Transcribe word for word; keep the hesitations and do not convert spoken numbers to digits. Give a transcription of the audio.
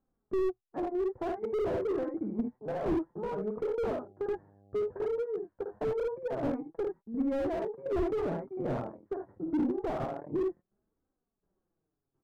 I'm tiny lady. No, no, you cannot. Because the eyes, the eyes, the eyes, the eyes, the eyes.